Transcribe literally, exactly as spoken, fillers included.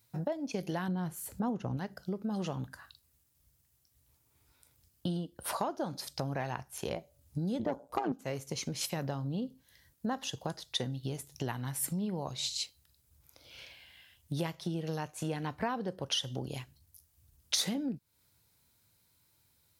będzie dla nas małżonek lub małżonka. I wchodząc w tą relację, nie do końca jesteśmy świadomi, na przykład czym jest dla nas miłość. Jakiej relacji ja naprawdę potrzebuję? Czym